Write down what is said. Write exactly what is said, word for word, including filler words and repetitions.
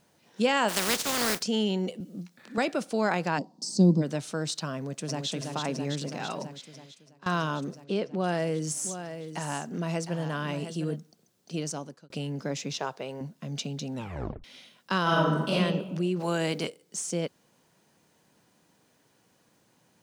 Yeah, the ritual and routine, right before I got sober the first time, which was actually five years ago, um, it was uh, my husband and I, he would, he does all the cooking, grocery shopping. I'm changing that. Um, and we would sit